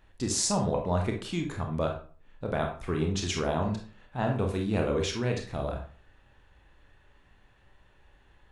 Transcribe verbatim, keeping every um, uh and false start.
It is somewhat like a cucumber, about three inches round and of a yellowish red colour.